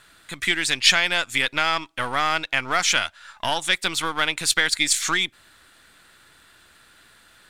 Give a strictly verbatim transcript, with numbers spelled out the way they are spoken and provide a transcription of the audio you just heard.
computers in China, Vietnam, Iran, and Russia. All victims were running Kaspersky's free